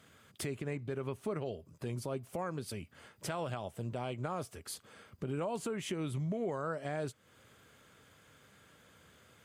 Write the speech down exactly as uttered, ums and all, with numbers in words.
taken a bit of a foothold, things like pharmacy, telehealth, and diagnostics. But it also shows more as